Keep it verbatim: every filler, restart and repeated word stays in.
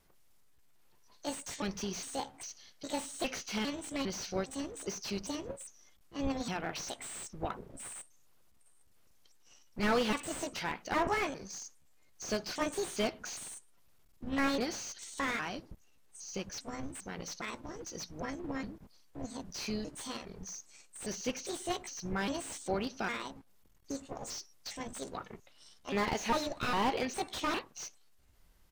is twenty-six, because six tens minus four tens is two tens, and then we have our six ones. Now we have to subtract our ones. So twenty-six minus five, six ones minus five ones is one one. We have two tens. So sixty-six minus forty-five equals twenty-one. And that is how you add and subtract